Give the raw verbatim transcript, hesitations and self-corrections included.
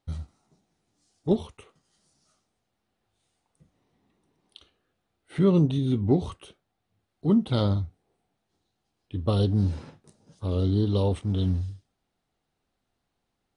Bucht. Führen diese Bucht unter die beiden parallel laufenden